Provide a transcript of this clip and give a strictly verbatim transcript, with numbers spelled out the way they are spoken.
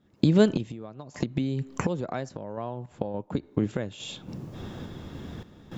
Even if you are not sleepy, close your eyes for a while for a quick refresh.